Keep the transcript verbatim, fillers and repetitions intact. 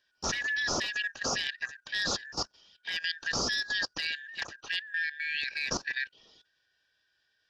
seventy-seven percent of the patients having procedures done at the primary hospital